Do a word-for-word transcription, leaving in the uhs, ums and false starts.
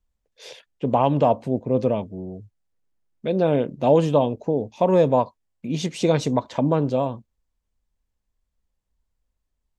좀 마음도 아프고 그러더라고. 맨날 나오지도 않고 하루에 막 스무 시간씩 막 잠만 자.